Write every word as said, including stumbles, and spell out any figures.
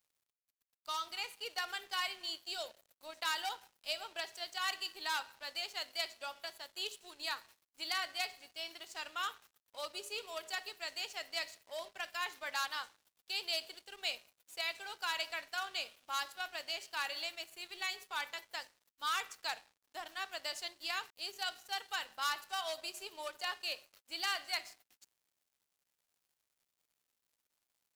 कांग्रेस की दमनकारी नीतियों, घोटालों एवं भ्रष्टाचार के खिलाफ प्रदेश अध्यक्ष डॉक्टर सतीश पूनिया, जिला अध्यक्ष जितेंद्र शर्मा, ओबीसी मोर्चा के प्रदेश अध्यक्ष ओम प्रकाश बडाना के नेतृत्व में सैकड़ों कार्यकर्ताओं ने भाजपा प्रदेश कार्यालय में सिविल लाइंस फाटक तक मार्च कर धरना प्रदर्शन किया। इस अवसर पर भाजपा ओबीसी मोर्चा के जिला अध्यक्ष